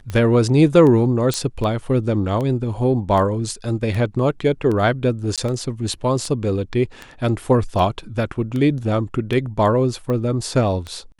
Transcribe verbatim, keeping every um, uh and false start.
There was neither room nor supply for them now in the home boroughs, and they had not yet arrived at the sense of responsibility and forethought that would lead them to dig burrows for themselves.